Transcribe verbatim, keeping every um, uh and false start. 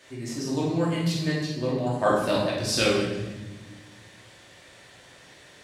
This is a little more intimate, a little more heartfelt episode.